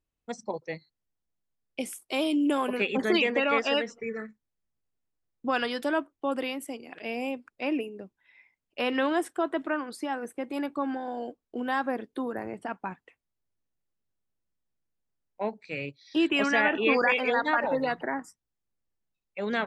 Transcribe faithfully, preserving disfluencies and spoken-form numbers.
Un escote. Es, eh, no, Ok, no, ¿y tú no, sí, entiendes que pero ese eh, vestido? bueno, yo te lo podría enseñar, eh, es lindo. Eh, no es un escote pronunciado, es que tiene como una abertura en esa parte. Ok. Y O tiene una sea, y abertura ese en es la una parte de boda, atrás. es una